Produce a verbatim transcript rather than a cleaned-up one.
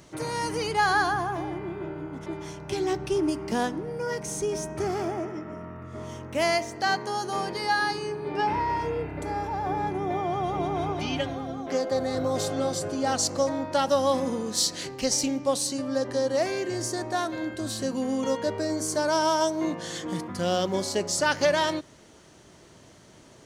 Te dirán que la química no existe, que está todo ya inventado. Dirán que tenemos los días contados, que es imposible quererse tanto, seguro que pensarán, estamos exagerando.